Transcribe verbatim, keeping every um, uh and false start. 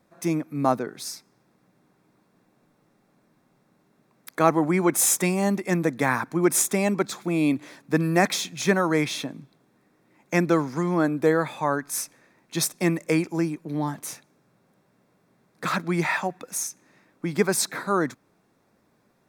mothers. God, where we would stand in the gap, we would stand between the next generation and the ruin their hearts just innately want. God, will you help us? Will you give us courage?